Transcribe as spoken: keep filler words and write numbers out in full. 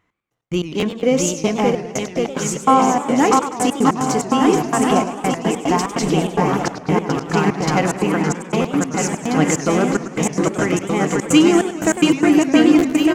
The Empress and Empress are nice to see you to see you again back to get back like a celebrity. See you in thirty-three